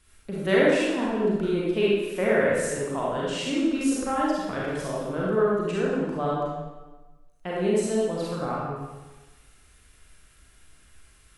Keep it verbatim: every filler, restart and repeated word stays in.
If there should happen to be a Kate Ferris in college, she would be surprised to find herself a member of the German club, and the incident was forgotten.